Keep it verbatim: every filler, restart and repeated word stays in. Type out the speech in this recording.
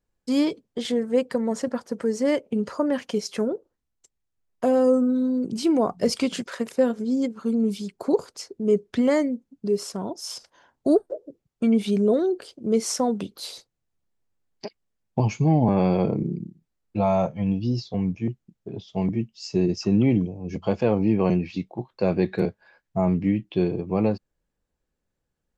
Puis, je vais commencer par te poser une première question. Euh, dis-moi, est-ce que tu préfères vivre une vie courte mais pleine de sens ou une vie longue mais sans but? Franchement, euh, là, une vie sans but, euh, sans but, c'est, c'est nul. Je préfère vivre une vie courte avec euh, un but. Euh, voilà,